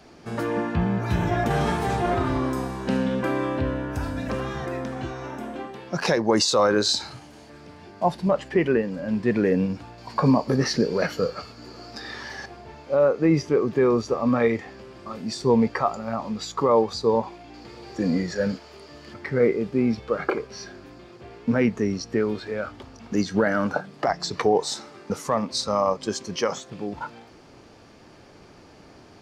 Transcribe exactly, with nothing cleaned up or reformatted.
Okay, Waysiders. After much piddling and diddling, I've come up with this little effort. Uh, these little deals that I made, like you saw me cutting them out on the scroll saw, didn't use them. I created these brackets, made these deals here, these round back supports. The fronts are just adjustable.